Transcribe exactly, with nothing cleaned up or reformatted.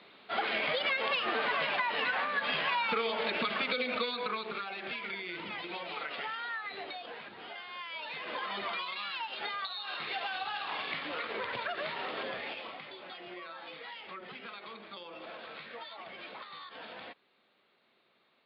È partito l'incontro tra le Tigri di Montrachet colpita la console.